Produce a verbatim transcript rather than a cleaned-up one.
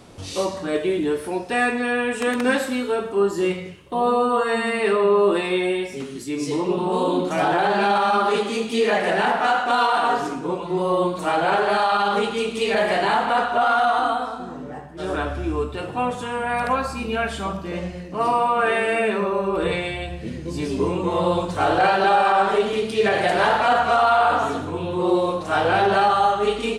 Auprès d'une fontaine, je me suis reposé. Ohé, ohé, zim boum boum, tralala, ritiki la cana papa. Zim boum boum, tralala, ritiki la cana papa. Sur la plus haute branche, un rossignol chantait. Ohé, ohé, zim boum boum, tralala, ritiki la cana papa. Zim boum boum, tralala, ritiki.